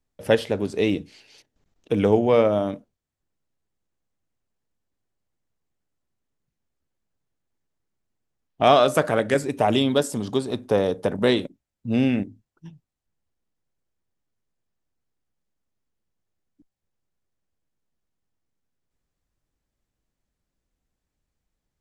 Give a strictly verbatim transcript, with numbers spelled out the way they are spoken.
فاشلة جزئية. اللي هو اه، قصدك على الجزء التعليمي بس مش جزء الت- التربية. امم.